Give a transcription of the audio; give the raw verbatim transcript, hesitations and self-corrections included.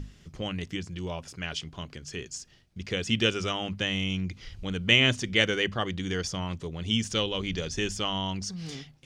the point if he doesn't do all the Smashing Pumpkins hits. Because he does his own thing. When the band's together, they probably do their songs. But when he's solo, he does his songs. Mm-hmm.